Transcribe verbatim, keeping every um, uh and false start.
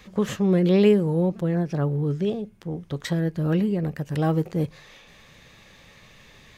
Ακούσουμε λίγο από ένα τραγούδι που το ξέρετε όλοι για να καταλάβετε